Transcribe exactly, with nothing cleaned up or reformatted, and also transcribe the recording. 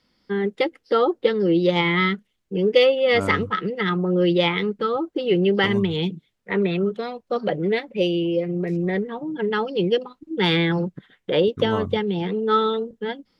ờ, chất tốt cho người già, những cái ờ, sản À, phẩm nào mà người già ăn tốt, ví dụ như ba ồ, mẹ ba mẹ em có có bệnh á, thì mình nên nấu nấu những cái món nào để đúng cho rồi. cha mẹ ăn ngon đó.